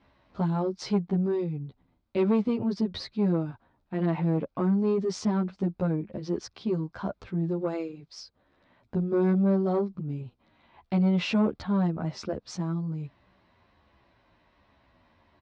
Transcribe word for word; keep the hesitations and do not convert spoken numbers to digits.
Clouds hid the moon, everything was obscure, and I heard only the sound of the boat as its keel cut through the waves. The murmur lulled me, and in a short time I slept soundly.